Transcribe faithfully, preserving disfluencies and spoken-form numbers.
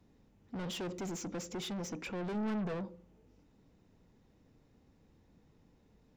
Not sure if this is a superstition, it's a trolling one though.